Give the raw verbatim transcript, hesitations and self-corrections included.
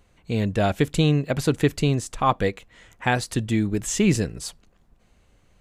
And uh, fifteen episode fifteen's topic has to do with seasons.